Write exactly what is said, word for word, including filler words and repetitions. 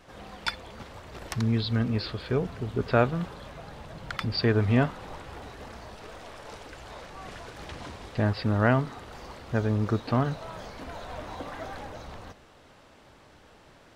Amusement is fulfilled with the tavern. You can see them here, dancing around, having a good time.